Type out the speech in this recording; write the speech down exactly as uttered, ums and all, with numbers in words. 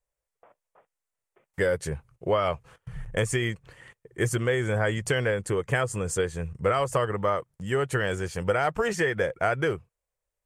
Gotcha. Wow. And see, it's amazing how you turn that into a counseling session. But I was talking about your transition. But I appreciate that. I do.